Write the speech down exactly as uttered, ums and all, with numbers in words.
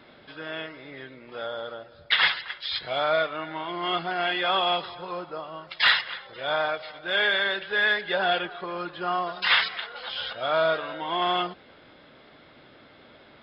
این در شرم و حیا خدا رفته دگر کجا شرم و